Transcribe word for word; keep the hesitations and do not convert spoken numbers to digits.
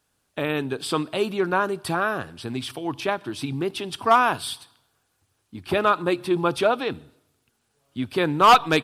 And some eighty or ninety times in these four chapters, he mentions Christ. You cannot make too much of him. You cannot make